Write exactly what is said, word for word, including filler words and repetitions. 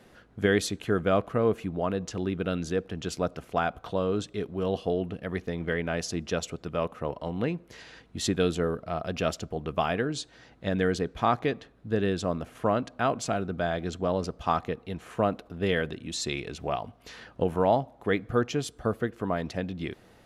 Very secure Velcro. If you wanted to leave it unzipped and just let the flap close, it will hold everything very nicely just with the Velcro only. You see those are uh, adjustable dividers, and there is a pocket that is on the front outside of the bag as well as a pocket in front there that you see as well. Overall, great purchase, perfect for my intended use.